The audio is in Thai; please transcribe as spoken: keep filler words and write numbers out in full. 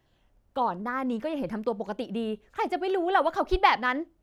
ก่อนหน้านี้ก็ยังเห็นทำตัวปกติดีใครจะไม่รู้ล่ะว่าเขาคิดแบบนั้น